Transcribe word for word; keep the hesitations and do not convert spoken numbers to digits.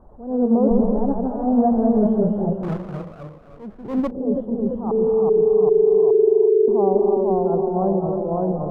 One of the most gratifying recognitions I have is the invitation to talk.